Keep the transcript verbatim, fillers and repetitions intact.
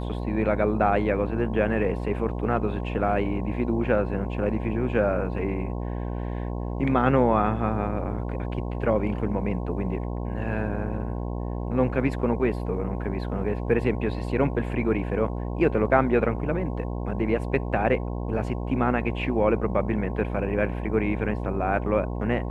sostituire la caldaia, cose del genere, e sei fortunato se ce l'hai di fiducia, se non ce l'hai di fiducia sei in mano a, a, a chi ti trovi in quel momento. Quindi eh, non capiscono questo, non capiscono che per esempio se si rompe il frigorifero io te lo cambio tranquillamente, ma devi aspettare la settimana che ci vuole probabilmente per far arrivare il frigorifero, installarlo. Non è,